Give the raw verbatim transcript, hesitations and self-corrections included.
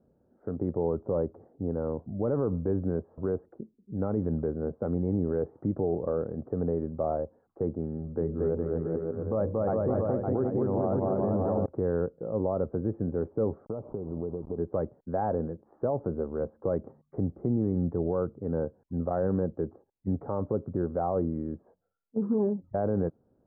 from people. It's like, you know, whatever business risk, not even business, I mean, any risk, people are intimidated by taking big risks. But, but I, I, I, I we're seeing a lot of healthcare, a lot of physicians are so frustrated with it that it's like that in itself is a risk, like continuing to work in an environment that's in conflict with your values. Mm-hmm. That in it